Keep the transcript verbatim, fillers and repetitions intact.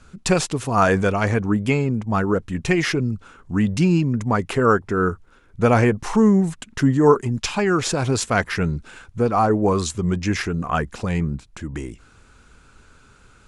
testify that I had regained my reputation, redeemed my character, that I had proved to your entire satisfaction that I was the magician I claimed to be.